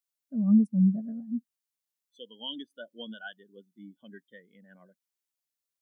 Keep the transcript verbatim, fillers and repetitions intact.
The longest one you've ever run? So the longest that one that I did was the one hundred K in Antarctica.